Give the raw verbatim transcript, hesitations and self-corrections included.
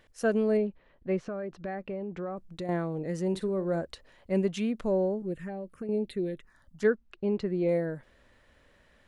Suddenly, they saw its back end drop down as into a rut, and the gee-pole, with Hal clinging to it, jerk into the air.